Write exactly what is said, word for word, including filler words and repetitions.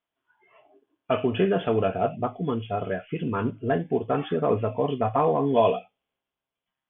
El Consell de Seguretat va començar reafirmant la importància dels acords de pau a Angola.